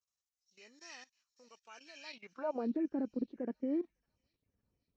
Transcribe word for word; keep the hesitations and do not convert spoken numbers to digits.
என்ன உங்க பல்லெல்லாம் இவ்ளோ மஞ்சள் கரை புடிச்சு கிடக்கு?